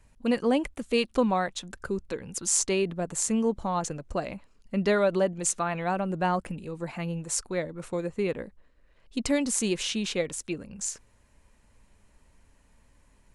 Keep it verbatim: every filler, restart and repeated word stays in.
When at length the fateful march of the Cothurns was stayed by the single pause in the play, and Derod led Miss Viner out on the balcony overhanging the square before the theatre, he turned to see if she shared his feelings.